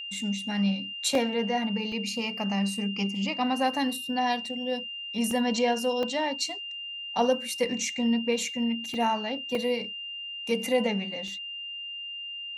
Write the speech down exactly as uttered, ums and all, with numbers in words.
düşünmüştüm. Hani çevrede hani belli bir şeye kadar sürüp getirecek ama zaten üstünde her türlü izleme cihazı olacağı için alıp işte üç günlük beş günlük kiralayıp geri getirebilir.